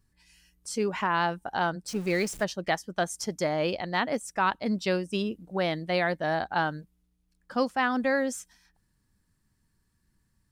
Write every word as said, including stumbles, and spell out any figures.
to have um, two very special guests with us today, and that is Scott and Josie Gwynn. They are the um, co-founders